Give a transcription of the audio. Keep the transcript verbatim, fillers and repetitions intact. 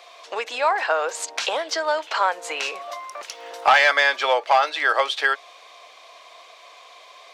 with your host, Angelo Ponzi. I am Angelo Ponzi, your host here.